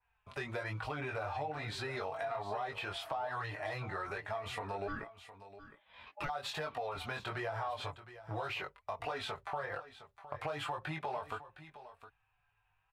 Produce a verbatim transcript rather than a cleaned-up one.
Something that included a holy zeal and a righteous, fiery anger that comes from the Lord. God's temple is meant to be a house of worship, a place of prayer, a place where people are for